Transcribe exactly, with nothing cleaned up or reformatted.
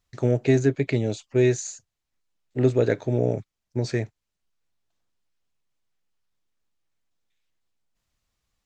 como que desde pequeños pues los vaya como, no sé.